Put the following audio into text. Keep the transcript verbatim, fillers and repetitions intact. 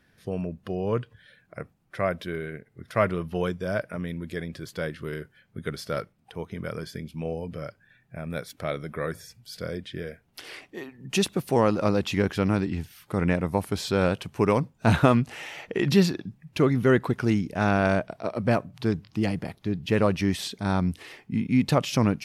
formal board. I've tried to we've tried to avoid that. I mean, we're getting to the stage where we've got to start talking about those things more, but um, that's part of the growth stage. Yeah. Just before I, I let you go, because I know that you've got an out of office uh, to put on. Um, just talking very quickly uh, about the the A B A C, the Jedi Juice. Um, you, you touched on it